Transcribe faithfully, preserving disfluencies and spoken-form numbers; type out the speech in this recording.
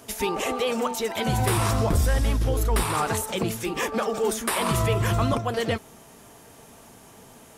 They ain't watching anything. What surname postcode? Nah, that's anything. Metal goes through anything. I'm not one of them.